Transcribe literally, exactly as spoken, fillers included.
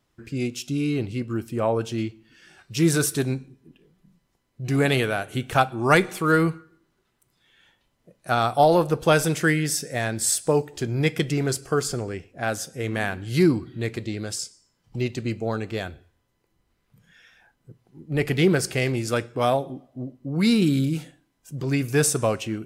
P H D in Hebrew theology. Jesus didn't do any of that. He cut right through uh, all of the pleasantries and spoke to Nicodemus personally as a man. You, Nicodemus, need to be born again. Nicodemus came, he's like, well, we believe this about you.